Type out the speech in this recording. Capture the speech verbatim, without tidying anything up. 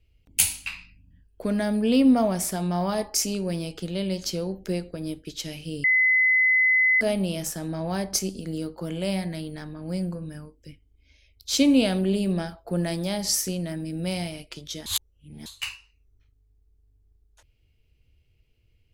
Kuna mlima wa samawati wenye kilele cheupe kwenye picha hii. Anga ni ya samawati iliyokolea na ina mawingu meupe. Chini ya mlima kuna nyasi na mimea ya kijani.